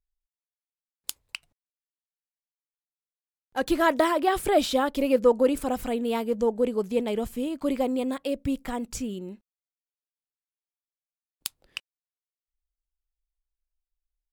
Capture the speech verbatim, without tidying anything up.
Kiganda gĩa Fresha kĩrĩ Gĩthũngũri barabara-inĩ ya Gĩthũngũri gũthiĩ Nairobi kũrigania na A P Canteen.